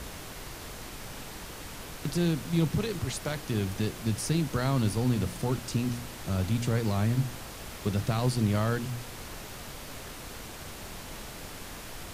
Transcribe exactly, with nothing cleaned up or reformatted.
To you know, put it in perspective, that, that Saint Brown is only the fourteenth uh, Detroit Lion with a thousand yard